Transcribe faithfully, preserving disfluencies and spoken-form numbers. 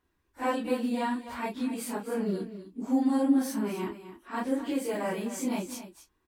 कालबेलिया थागिबिसाफोरनि घुमर मोसानाया हादोर गेजेरारि सिनायथि।